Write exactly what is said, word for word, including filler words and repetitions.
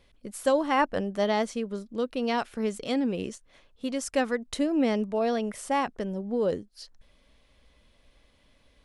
It so happened that as he was looking out for his enemies, he discovered two men boiling sap in the woods.